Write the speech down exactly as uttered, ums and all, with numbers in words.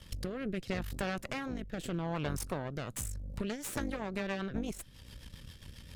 Rektor bekräftar att en i personalen skadats. Polisen jagar en misstänkt